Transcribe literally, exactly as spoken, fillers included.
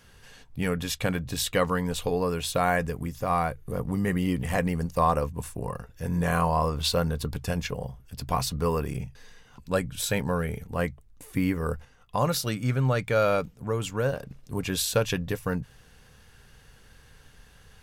you know, just kind of discovering this whole other side that we thought, we maybe hadn't even thought of before. And now all of a sudden it's a potential, it's a possibility. Like Saint Marie, like Fever, honestly, even like uh, Rose Red, which is such a different